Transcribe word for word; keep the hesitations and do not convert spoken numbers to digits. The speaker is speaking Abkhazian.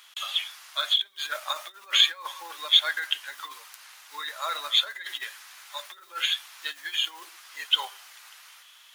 Ацәымза абырлаш иалху рлашагак иҭагылоуп. Уи арлашагагьы абырлаш иаҩызоу иҵоуп.